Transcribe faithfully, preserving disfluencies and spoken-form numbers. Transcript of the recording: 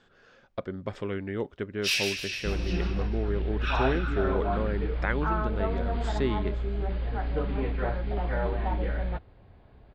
Up in Buffalo, New York, W W F holds this show in the Memorial Auditorium for nine thousand, and they uh, see